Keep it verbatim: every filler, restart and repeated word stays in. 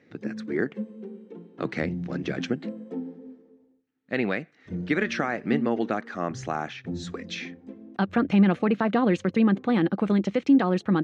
but that's weird. Okay, one judgment. Anyway, give it a try at mintmobile.com slash switch. Upfront payment of forty-five dollars for three-month plan, equivalent to fifteen dollars per month.